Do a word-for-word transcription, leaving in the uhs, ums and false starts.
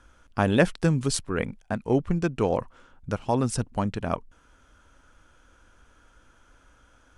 I left them whispering and opened the door that Hollins had pointed out.